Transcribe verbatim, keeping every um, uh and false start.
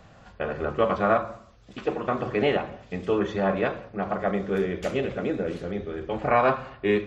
la legislatura pasada, y que por tanto genera en todo ese área un aparcamiento de camiones también del Ayuntamiento de Ponferrada, eh,